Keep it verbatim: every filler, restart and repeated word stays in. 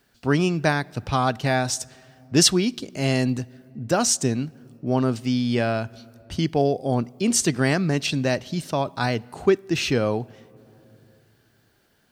bringing back the podcast this week. And Dustin, one of the uh, people on Instagram, mentioned that he thought I had quit the show.